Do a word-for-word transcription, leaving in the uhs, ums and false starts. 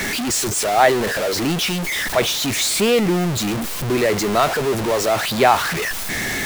и социальных различий почти все люди были одинаковы в глазах Яхве.